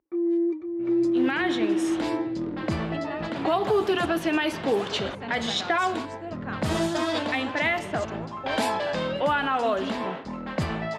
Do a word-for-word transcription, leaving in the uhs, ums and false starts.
Imagens? Qual cultura você mais curte? A digital? A impressa? Ou a analógica?